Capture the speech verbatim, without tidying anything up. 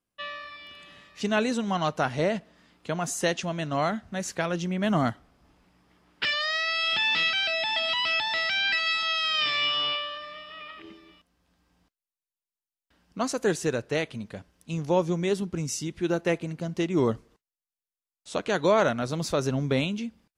Finalizo numa nota Ré, que é uma sétima menor na escala de Mi menor. Nossa terceira técnica envolve o mesmo princípio da técnica anterior. Só que agora nós vamos fazer um bend